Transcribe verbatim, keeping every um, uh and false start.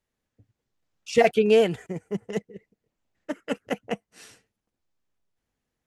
Checking in.